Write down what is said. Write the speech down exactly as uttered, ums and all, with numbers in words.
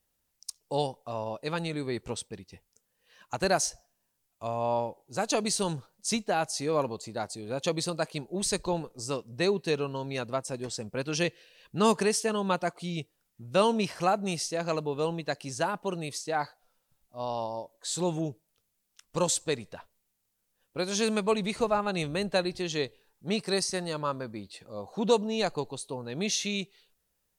o, o evanjeliovej prosperite. A teraz o, začal by som citáciou, alebo citáciou, začal by som takým úsekom z Deuteronomia dvadsaťosem, pretože mnoho kresťanov má taký veľmi chladný vzťah, alebo veľmi taký záporný vzťah o, k slovu prosperita. Pretože sme boli vychovávaní v mentalite, že my, kresťania, máme byť chudobní ako kostolné myši,